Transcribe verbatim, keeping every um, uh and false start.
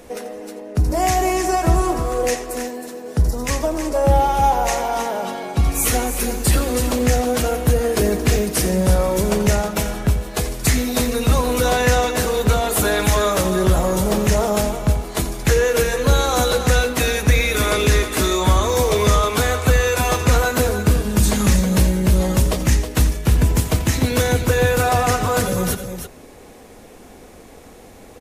मेरी ज़रूरत तू बन गया, साथ छोड़ूंगा ना तेरे पीछे आऊंगा, छीन लूंगा या खुदा से मांग लाऊंगा, तेरे नाल तकदीरां लिखवाऊंगा, मैं तेरा बन जाऊंगा, मैं तेरा बन